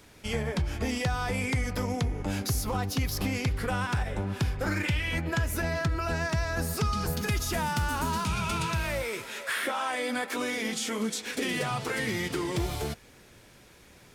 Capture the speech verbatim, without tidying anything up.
Я йду в Сватівський край, рідна земле, зустрічай. Хай не кличуть, я прийду.